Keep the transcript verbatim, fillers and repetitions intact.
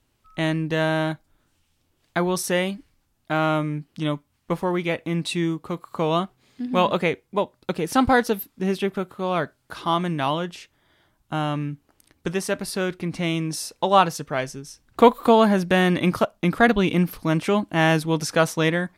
And uh, I will say, um, you know, before we get into Coca-Cola, mm-hmm. well, okay, well, okay, some parts of the history of Coca-Cola are common knowledge, um, but this episode contains a lot of surprises. Coca-Cola has been inc- incredibly influential, as we'll discuss later,